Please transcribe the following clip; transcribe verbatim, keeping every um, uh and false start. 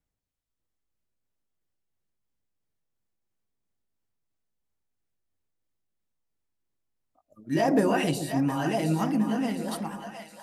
لعب وحش، ما لا المهاجم ده ما يبقاش محطوط.